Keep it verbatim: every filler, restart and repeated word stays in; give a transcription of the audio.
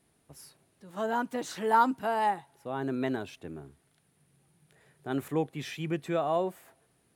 Was? Du verdammte Schlampe! So eine Männerstimme. Dann flog die Schiebetür auf